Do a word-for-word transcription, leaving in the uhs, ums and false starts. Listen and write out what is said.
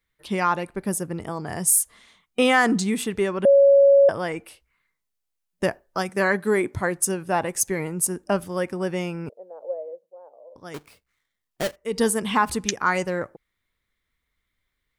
chaotic because of an illness, and you should be able to like there like there are great parts of that experience of like living in that way as well. Like it, it doesn't have to be either.